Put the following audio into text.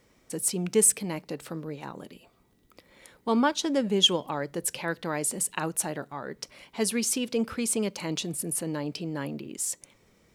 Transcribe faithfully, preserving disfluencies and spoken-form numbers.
that seem disconnected from reality. While much of the visual art that's characterized as outsider art has received increasing attention since the nineteen nineties,